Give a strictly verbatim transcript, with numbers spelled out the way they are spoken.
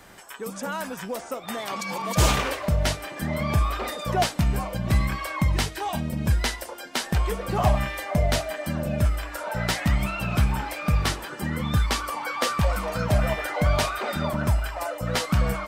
Your time is what's up now. Let's go. Give the call. Give the call.